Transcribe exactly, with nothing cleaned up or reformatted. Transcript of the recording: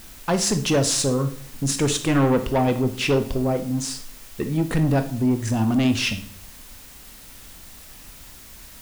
"I suggest, sir," Mister Skinner replied with chill politeness, "that you conduct the examination."